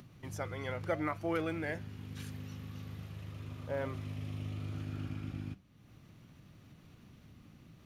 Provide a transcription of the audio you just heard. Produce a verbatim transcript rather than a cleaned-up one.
in something, and I've got enough oil in there. Um,